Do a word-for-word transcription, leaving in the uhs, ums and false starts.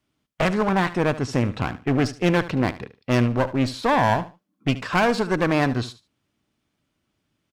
everyone acted at the same time. It was interconnected. And what we saw, because of the demand